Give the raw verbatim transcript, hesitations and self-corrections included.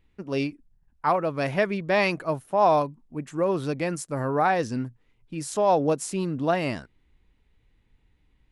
Out of a heavy bank of fog which rose against the horizon, he saw what seemed land.